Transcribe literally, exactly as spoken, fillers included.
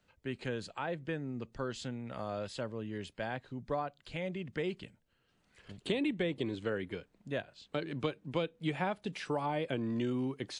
because I've been the person uh, several years back who brought candied bacon. Candied bacon is very good. Yes. But but, but you have to try a new experiment.